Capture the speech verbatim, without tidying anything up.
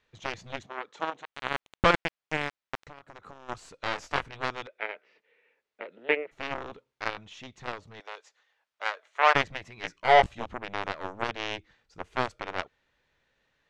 It's Jason Newsmore at Taunton. Clark, and of course, uh, Stephanie Leonard at, at Lingfield, and she tells me that uh, Friday's meeting is off. You'll probably know that already. So the first bit of that